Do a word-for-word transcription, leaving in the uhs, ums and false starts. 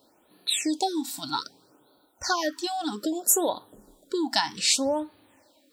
吃豆腐了，怕丢了工作，不敢说。